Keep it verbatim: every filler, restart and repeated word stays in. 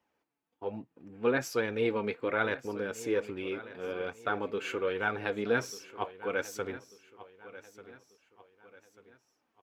Ha lesz olyan év, amikor rá lehet mondani a Seattle-i uh, támadósorra, hogy run heavy lesz, akkor ez szerint